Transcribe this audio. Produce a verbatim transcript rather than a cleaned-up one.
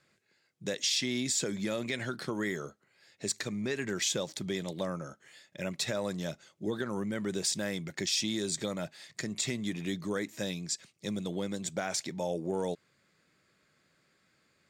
that she, so young in her career, has committed herself to being a learner. And I'm telling you, we're going to remember this name because she is going to continue to do great things in the women's basketball world.